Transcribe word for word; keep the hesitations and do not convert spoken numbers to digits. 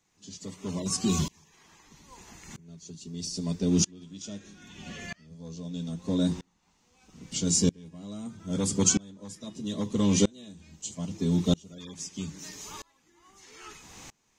Krzysztof Kowalski. Na trzecie miejsce Mateusz Ludwiczak, wożony na kole przez rywala. Rozpoczynają ostatnie okrążenie. Czwarty Łukasz Rajewski.